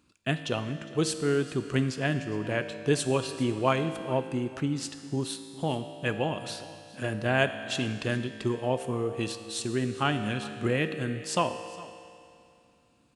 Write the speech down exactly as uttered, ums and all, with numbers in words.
Adjutant whispered to Prince Andrew that this was the wife of the priest whose home it was, and that she intended to offer His Serene Highness bread and salt.